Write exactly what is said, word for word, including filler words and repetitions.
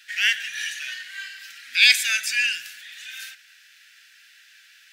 Rigtig, Gustav. Masser af tid.